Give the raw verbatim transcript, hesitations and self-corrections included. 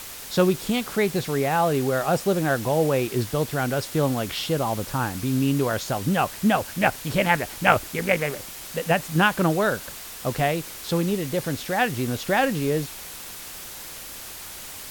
So we can't create this reality where us living our goal way is built around us feeling like shit all the time, being mean to ourselves. No, no, no, you can't have that. No, you're, you're, you're. That's not going to work, okay? So we need a different strategy, and the strategy is